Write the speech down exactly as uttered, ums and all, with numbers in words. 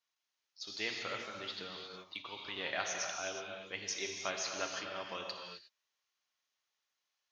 Zudem veröffentlichte die Gruppe ihr erstes Album, welches ebenfalls La Prima wollte.